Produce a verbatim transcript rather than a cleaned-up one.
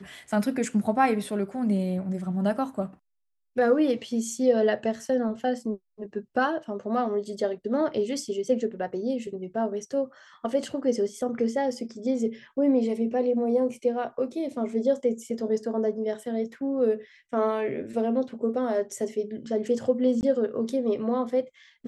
C'est un truc que je comprends pas et sur le coup, on est on est vraiment d'accord, quoi. Bah oui et puis si, heu, la personne en face ne ne peut pas, enfin pour moi on le dit directement et juste si je sais que je peux pas payer, je ne vais pas au resto. En fait, je trouve que c'est aussi simple que ça, ceux qui disent: «Oui mais j'avais pas les moyens et cetera». OK, enfin je veux dire, tu c'est ton restaurant d'anniversaire et tout, heu, enfin, heu, vraiment ton copain, heu, ça te fait ça lui fait trop plaisir, heu, OK, mais moi en fait,